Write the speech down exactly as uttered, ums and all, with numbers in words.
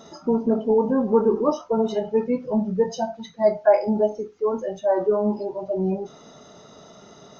Wachstumsmethode wurde ursprünglich entwickelt, um die Wirtschaftlichkeit bei Investitionsentscheidungen in Unternehmen zu